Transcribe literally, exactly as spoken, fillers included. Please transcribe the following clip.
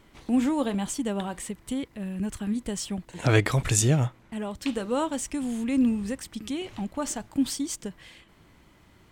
Bonjour et merci d'avoir accepté euh, notre invitation. Avec grand plaisir. Alors tout d'abord, est-ce que vous voulez nous expliquer en quoi ça consiste ?